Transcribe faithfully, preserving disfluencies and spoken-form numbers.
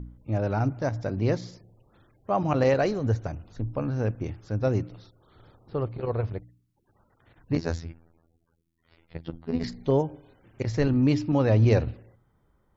en adelante hasta el diez. Vamos a leer ahí donde están, sin ponerse de pie, sentaditos. Solo quiero reflexionar. Dice así: Jesucristo es el mismo de ayer,